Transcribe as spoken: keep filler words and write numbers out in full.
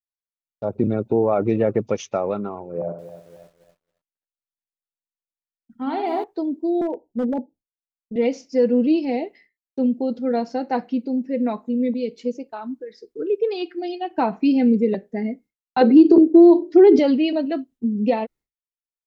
ताकि मेरे को आगे जाके पछतावा ना हो यार। हाँ यार, तुमको मतलब रेस्ट जरूरी है तुमको थोड़ा सा, ताकि तुम फिर नौकरी में भी अच्छे से काम कर सको। लेकिन एक महीना काफी है मुझे लगता है। अभी तुमको थोड़ा जल्दी मतलब ग्यारह